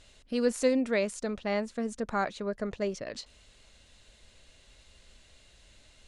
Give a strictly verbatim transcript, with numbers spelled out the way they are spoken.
He was soon dressed and plans for his departure were completed.